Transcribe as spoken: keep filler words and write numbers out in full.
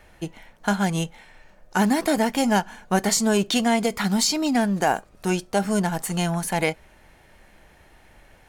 母に、あなただけが私の生きがいで楽しみなんだといったふうな発言をされ、